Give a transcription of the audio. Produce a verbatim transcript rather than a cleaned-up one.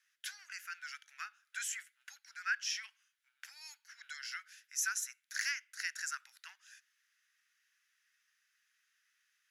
tous les fans de jeux de combat de suivre beaucoup de matchs sur beaucoup de jeux. Et ça, c'est très très très important.